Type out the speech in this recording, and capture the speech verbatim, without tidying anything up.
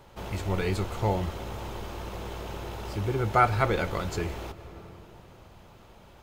is what it is, or corn. It's a bit of a bad habit I've got into.